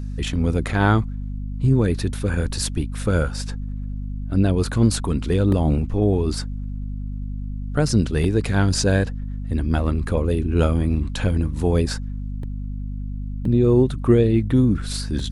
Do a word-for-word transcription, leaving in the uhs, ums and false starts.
With a cow, he waited for her to speak first, and there was consequently a long pause. Presently the cow said, in a melancholy, lowing tone of voice, "The old grey goose is